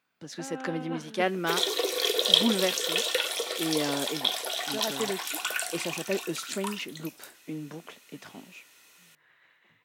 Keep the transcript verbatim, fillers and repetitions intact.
Parce que cette comédie musicale m'a bouleversée. Et, euh, et voilà. Donc, euh, et ça s'appelle A Strange Loop, une boucle étrange.